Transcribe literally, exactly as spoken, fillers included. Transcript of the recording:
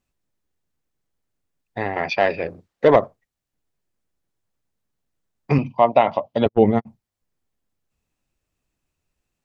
อ่าใช่ใช่ก็แบบความต่างของอุณหภูมินะ